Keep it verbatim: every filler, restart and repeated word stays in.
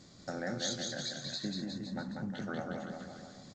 Alèucies, sí, van controlar-la.